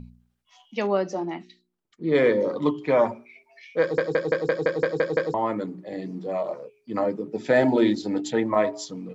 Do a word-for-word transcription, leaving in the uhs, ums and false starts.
your words on it. Yeah, look, uh, time and, and uh, you know, the, the families and the teammates and the